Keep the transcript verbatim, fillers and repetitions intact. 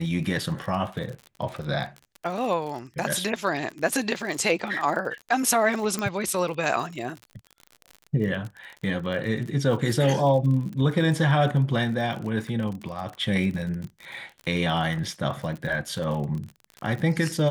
and you get some profit off of that. Oh, that's yeah. different. That's a different take on art. I'm sorry, I'm losing my voice a little bit on you. Yeah, yeah, but it, it's okay. So, um, looking into how I can blend that with, you know, blockchain and A I and stuff like that. So, I think it's a